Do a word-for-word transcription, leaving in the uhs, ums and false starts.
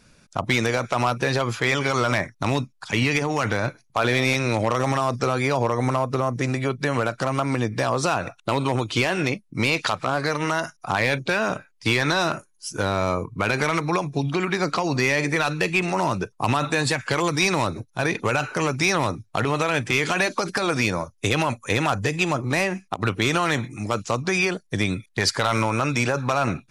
අපි ඉඳගත් අමාත්‍යාංශ අපි ෆේල් කරලා නැහැ. නමුත් අයිය ගැහුවට පළවෙනියෙන් හොරකම නවත්තනවා කිය හොරකම නවත්තනවත් ඉන්න කිව්වොත් එහෙම වැඩක් කරන්න නම් වෙන්නේ නැහැ අවසානයේ. නමුත් මම කියන්නේ මේ කතා කරන අයට තියෙන වැඩ කරන්න පුළුවන් පුද්ගලු ටික කවුද? එයාගේ තියෙන අත්දැකීම් මොනවද? අමාත්‍යාංශයක් කරලා තියෙනවද? හරි වැඩක් කරලා තියෙනවද? අඩුම තරමේ තේ කඩයක්වත් කරලා තියෙනවද? එහෙම එහෙම අත්දැකීමක් නැහැ. අපිට පේනවනේ මොකක්ද සත්‍ය කියලා. ඉතින් ටෙස්ට් කරන්න ඕන නම් දීලත් බලන්න.